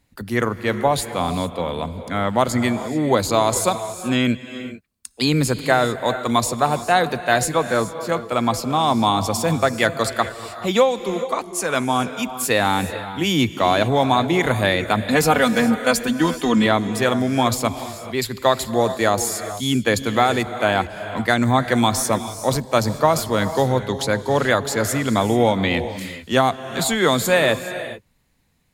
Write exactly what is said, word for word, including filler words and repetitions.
kirurgien vastaanotoilla, varsinkin U S A:ssa, niin ihmiset käy ottamassa vähän täytettä ja silottelemassa naamaansa sen takia, koska he joutuu katselemaan itseään liikaa ja huomaa virheitä. Hesari on tehnyt tästä jutun ja siellä muun muassa viisikymmentäkaksivuotias kiinteistövälittäjä on käynyt hakemassa osittaisen kasvojen kohotuksen ja korjauksia silmäluomiin. Ja syy on se, että